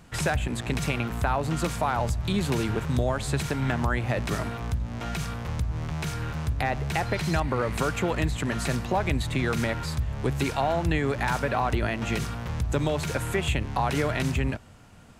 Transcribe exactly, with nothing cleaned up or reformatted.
sessions containing thousands of files easily with more system memory headroom. Add epic number of virtual instruments and plugins to your mix with the all-new Avid Audio Engine, the most efficient audio engine